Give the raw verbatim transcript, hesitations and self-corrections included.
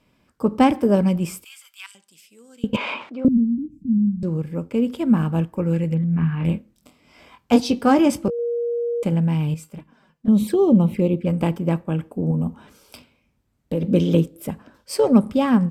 coperta da una distesa di alti fiori di un bellissimo azzurro che richiamava il colore del mare. È cicoria sposata, la maestra. Non sono fiori piantati da qualcuno per bellezza, sono piante